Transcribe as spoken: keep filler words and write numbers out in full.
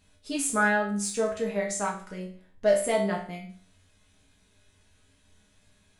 He smiled and stroked her hair softly, but said nothing.